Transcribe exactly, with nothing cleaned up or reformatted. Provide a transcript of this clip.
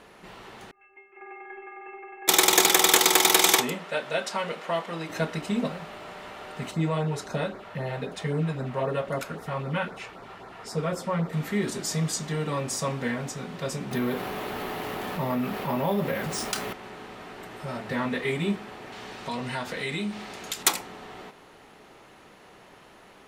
See, that, that time it properly cut the key line. The key line was cut, and it tuned and then brought it up after it found the match. So that's why I'm confused. It seems to do it on some bands, and it doesn't do it on, on all the bands. Uh, down to eighty, bottom half of eighty.